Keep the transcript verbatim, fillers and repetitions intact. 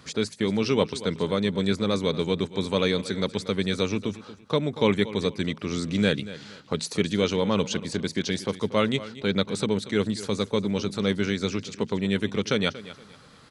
W śledztwie umorzyła postępowanie, bo nie znalazła dowodów pozwalających na postawienie zarzutów komukolwiek poza tymi, którzy zginęli. Choć stwierdziła, że łamano przepisy bezpieczeństwa w kopalni, to jednak osobom z kierownictwa zakładu może co najwyżej zarzucić popełnienie wykroczenia.